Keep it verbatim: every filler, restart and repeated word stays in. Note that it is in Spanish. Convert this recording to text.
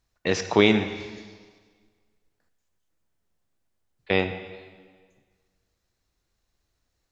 Es Queen. Ok.